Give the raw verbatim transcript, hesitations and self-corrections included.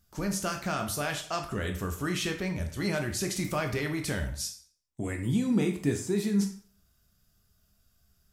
Quince.com slash upgrade for free shipping and three sixty-five day returns. When you make decisions...